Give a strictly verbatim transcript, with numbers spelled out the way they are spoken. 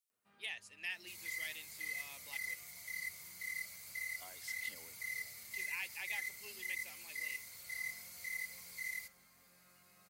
Yes, and that leads us right into uh, Black Widow. Nice, can't wait. Because I, I got completely mixed up. I'm like, wait.